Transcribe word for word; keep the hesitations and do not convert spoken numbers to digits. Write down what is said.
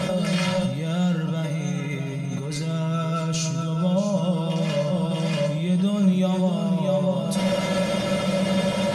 یه اربعین گذشت دوبار یه دنیا